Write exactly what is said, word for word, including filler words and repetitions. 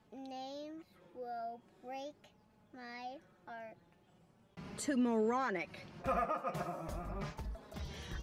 names will break my heart. To moronic.